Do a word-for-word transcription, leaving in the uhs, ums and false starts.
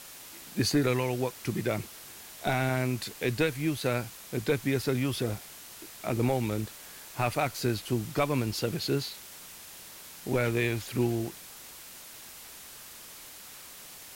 there's still a lot of work to be done. And a deaf user, a deaf B S L user at the moment, have access to government services where they, through